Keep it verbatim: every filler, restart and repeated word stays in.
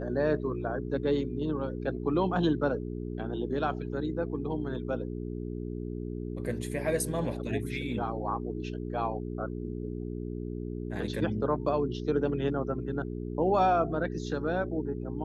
انتقالات واللاعب ده جاي منين، كان كلهم اهل البلد، يعني اللي بيلعب في الفريق ده كلهم من البلد. ما كانش في حاجه اسمها ابوه بيشجعه محترفين. وعمه بيشجعه ومش عارف ايه. ما يعني كانش في كان احتراف بقى ونشتري ده من هنا وده من هنا. هو مراكز شباب وبيجمعوا